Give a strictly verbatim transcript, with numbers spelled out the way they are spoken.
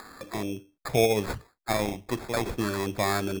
and cause a dysfunctional environment